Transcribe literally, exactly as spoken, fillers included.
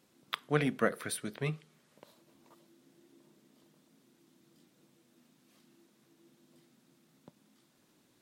Will he breakfast with me?